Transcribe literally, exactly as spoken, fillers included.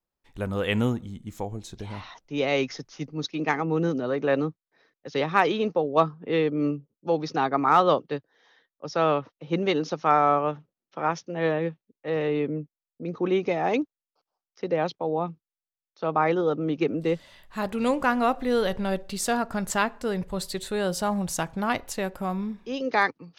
eller noget andet i, i forhold til det her? Det er ikke så tit, måske en gang om måneden eller et eller andet. Altså jeg har en borger, øhm, hvor vi snakker meget om det, og så henvendelser fra, fra resten af, af øhm, mine kollegaer, ikke? Til deres borgere. Så vejleder dem igennem det. Har du nogle gange oplevet, at når de så har kontaktet en prostitueret, så har hun sagt nej til at komme? En gang